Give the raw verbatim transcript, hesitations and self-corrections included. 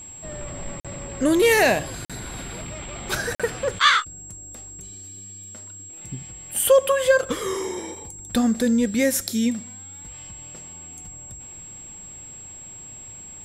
No nie! Co tu ziar... Tamten niebieski...